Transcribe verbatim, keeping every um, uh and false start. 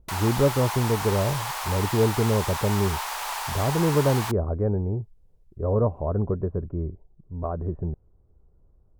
Zebra crossing దగ్గర నడిచి వెళ్తున్న ఒక అతన్ని దాటనివ్వడానికి ఆగానని ఎవరో హార్న్ కొట్టేసరికి బాధేసింది.